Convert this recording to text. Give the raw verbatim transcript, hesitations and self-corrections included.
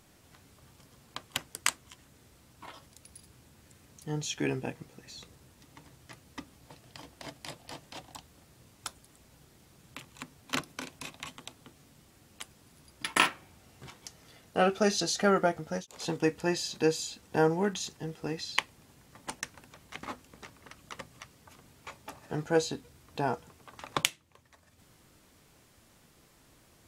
and screw them back in place. Now to place this cover back in place, simply place this downwards in place and press it down.